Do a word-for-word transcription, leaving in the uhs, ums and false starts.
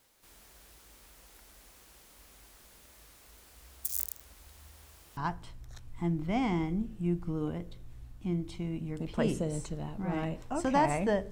And then you glue it into your you piece. Place it into that, right? right. Okay. So that's the